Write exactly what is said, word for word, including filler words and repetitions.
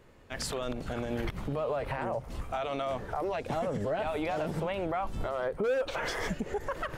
Next one, and then you... But like how? I don't know. I'm like out of breath. Yo, you gotta swing, bro. All right.